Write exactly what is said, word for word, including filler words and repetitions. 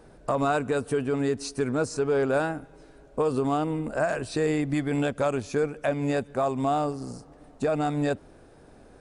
Ama herkes çocuğunu yetiştirmezse böyle, o zaman her şey birbirine karışır, emniyet kalmaz, can emniyet